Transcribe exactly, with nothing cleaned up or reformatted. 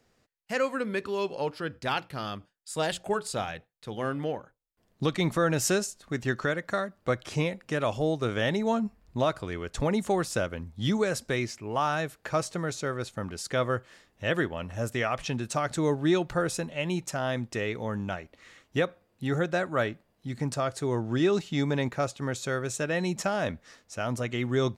Head over to michelob ultra dot com slash courtside to learn more. Looking for an assist with your credit card but can't get a hold of anyone? Luckily, with twenty-four seven U S-based live customer service from Discover, everyone has the option to talk to a real person anytime, day or night. Yep, you heard that right. You can talk to a real human in customer service at any time. Sounds like a real